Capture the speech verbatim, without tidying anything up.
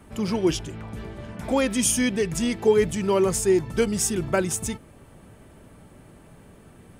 toujours rejeté. Corée du Sud dit Corée du Nord lancé deux missiles balistiques